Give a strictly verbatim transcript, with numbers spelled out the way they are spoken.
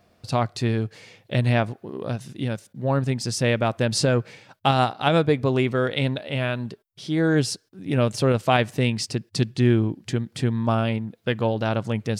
talk to and have uh, you know warm things to say about them. So uh, I'm a big believer, and and here's you know sort of five things to to do to to mine the gold out of LinkedIn.